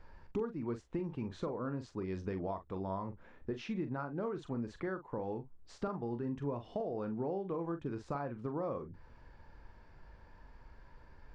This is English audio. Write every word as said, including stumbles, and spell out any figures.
Dorothy was thinking so earnestly as they walked along that she did not notice when the Scarecrow stumbled into a hole and rolled over to the side of the road.